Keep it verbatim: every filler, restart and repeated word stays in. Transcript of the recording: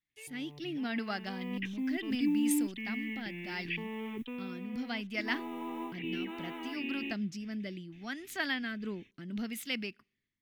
Cycling ಮಾಡುವಾಗ ನಿಮ್ ಮುಖದ್ ಮೇಲ್ ಬೀಸೋ ತಂಪಾದ್ ಗಾಳಿ, ಆ ಅನುಭವ ಇದ್ಯಲ್ಲ, ಅದ್ನ ಪ್ರತಿಯೊಬ್ರು ತಮ್ ಜೀವನ್ದಲ್ಲಿ ಒಂದ್ಸಲನಾದ್ರೂ ಅನುಭವಿಸ್ಲೇಬೇಕು.